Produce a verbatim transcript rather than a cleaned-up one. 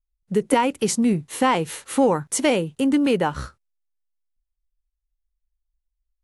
De tijd is nu vijf voor twee in de middag.